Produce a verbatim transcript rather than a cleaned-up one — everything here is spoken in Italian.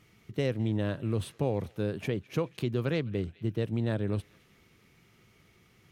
determina lo sport, cioè ciò che dovrebbe determinare lo sport